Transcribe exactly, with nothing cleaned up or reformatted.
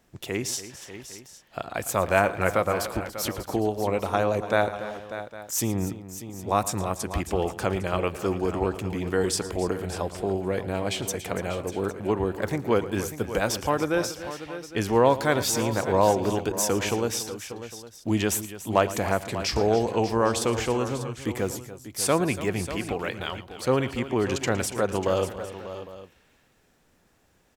case. Uh, I saw that and I thought that was cool, super cool. Wanted to highlight that. Seen lots and lots of people coming out of the woodwork and being very supportive and helpful right now. I shouldn't say coming out of the work, woodwork. I think what is the best part of this is we're all kind of seeing that we're all a little bit socialist. We just like to have control over our socialism because so many giving people right now. So many people are just trying to spread the love.